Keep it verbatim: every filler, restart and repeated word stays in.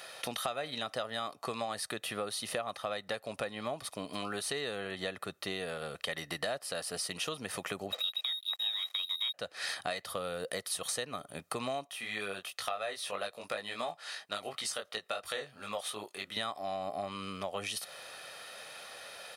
Ton travail, il intervient comment ? Est-ce que tu vas aussi faire un travail d'accompagnement ? Parce qu'on on le sait, euh, il y a le côté euh, caler des dates, ça, ça c'est une chose, mais il faut que le groupe à être euh, être sur scène. Comment tu euh, tu travailles sur l'accompagnement d'un groupe qui serait peut-être pas prêt ? Le morceau est bien en, en enregistrement.